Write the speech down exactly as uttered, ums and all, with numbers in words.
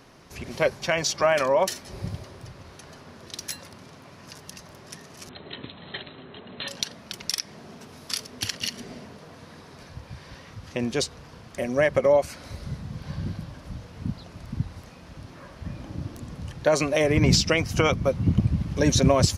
If you can take the chain strainer off, and just and wrap it off. Doesn't add any strength to it, but leaves a nice